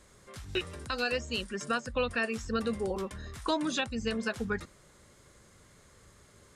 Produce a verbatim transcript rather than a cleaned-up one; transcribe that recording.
Agora é simples, basta colocar em cima do bolo. Como já fizemos a cobertura